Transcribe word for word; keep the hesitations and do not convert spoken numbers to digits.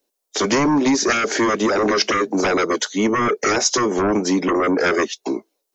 Zudem ließ er für die Angestellten seiner Betriebe erste Wohnsiedlungen errichten.